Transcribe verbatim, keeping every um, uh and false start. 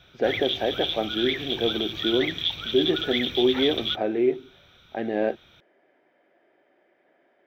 Seit der Zeit der Französischen Revolution bildeten Oyer und Palais eine